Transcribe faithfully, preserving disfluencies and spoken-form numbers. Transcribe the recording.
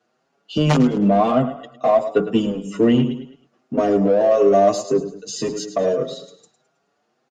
He remarked after being freed, "My war lasted six hours".